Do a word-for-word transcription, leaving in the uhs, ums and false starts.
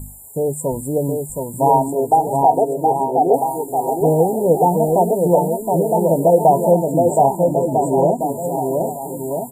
thuê sầu riêng và mười ba hectare đất ruộng của nước. Với mười ba hectare đất ruộng, những năm gần đây bà Sơn gần đây bà Sơn trồng lúa.